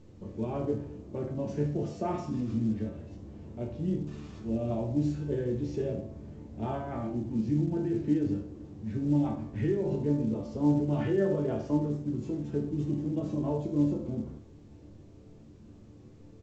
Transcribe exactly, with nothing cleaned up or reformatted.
da Flávia, para que nós reforçássemos Minas Gerais. Aqui, alguns é, disseram, há inclusive uma defesa de uma reorganização, de uma reavaliação da distribuição dos recursos do Fundo Nacional de Segurança Pública.